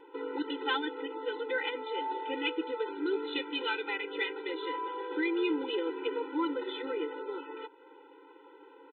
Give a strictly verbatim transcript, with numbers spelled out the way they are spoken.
with the solid six-cylinder engine connected to a smooth shifting automatic transmission. Premium wheels give a more luxurious look.